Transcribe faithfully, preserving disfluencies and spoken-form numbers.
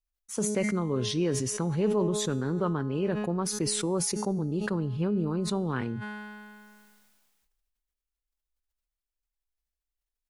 Essas tecnologias estão revolucionando a maneira como as pessoas se comunicam em reuniões online.